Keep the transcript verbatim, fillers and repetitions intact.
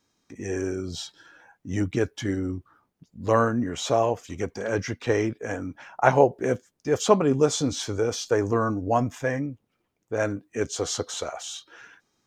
is you get to learn yourself, you get to educate, and I hope if if somebody listens to this, they learn one thing, then it's a success.